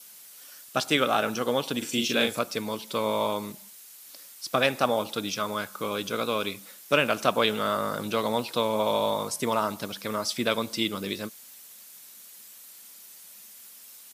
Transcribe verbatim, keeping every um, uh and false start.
particolare, è un gioco molto difficile, infatti è molto spaventa molto, diciamo, ecco, i giocatori, però in realtà poi è, una, è un gioco molto stimolante perché è una sfida continua, devi sempre